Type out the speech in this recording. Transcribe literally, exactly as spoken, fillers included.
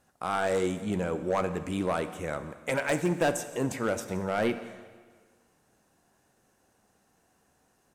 I, you know, wanted to be like him. And I think that's interesting, right?